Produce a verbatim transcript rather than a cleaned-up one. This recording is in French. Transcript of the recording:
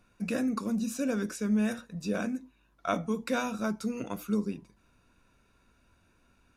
Gann grandit seul avec sa mère, Diane, à Boca Raton en Floride.